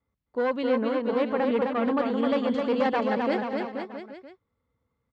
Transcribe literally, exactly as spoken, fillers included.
கோவிலினுள் புகைப்படம் எடுக்க அனுமதி இல்லை என்று தெரியாதா உனக்கு?